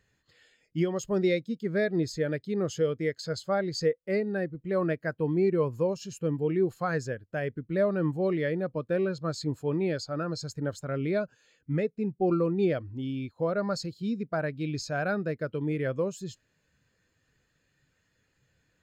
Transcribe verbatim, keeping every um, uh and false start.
Η Ομοσπονδιακή Κυβέρνηση ανακοίνωσε ότι εξασφάλισε ένα επιπλέον εκατομμύριο δόσεις του εμβολίου Pfizer. Τα επιπλέον εμβόλια είναι αποτέλεσμα συμφωνίας ανάμεσα στην Αυστραλία με την Πολωνία. Η χώρα μας έχει ήδη παραγγείλει σαράντα εκατομμύρια δόσεις